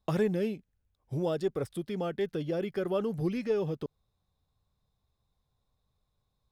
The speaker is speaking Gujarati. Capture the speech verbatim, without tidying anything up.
અરે નહીં! હું આજે પ્રસ્તુતિ માટે તૈયારી કરવાનું ભૂલી ગયો હતો.